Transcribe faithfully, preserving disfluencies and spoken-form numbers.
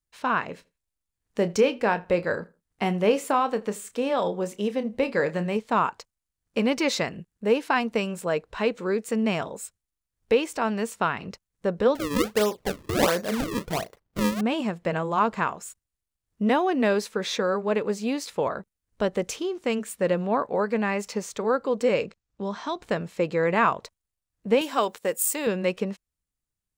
five. The dig got bigger, and they saw that the scale was even bigger than they thought. In addition, they find things like pipe roots and nails. Based on this find, the building built before the moon pit may have been a log house. No one knows for sure what it was used for, but the team thinks that a more organized historical dig will help them figure it out. They hope that soon they can